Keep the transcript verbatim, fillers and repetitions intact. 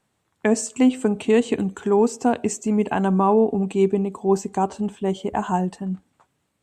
Östlich von Kirche und Kloster ist die mit einer Mauer umgebene große Gartenfläche erhalten.